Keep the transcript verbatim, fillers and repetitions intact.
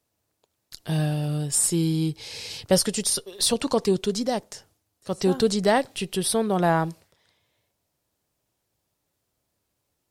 Euh, c'est parce que tu te... surtout quand t'es autodidacte. Quand t'es autodidacte, tu te sens dans la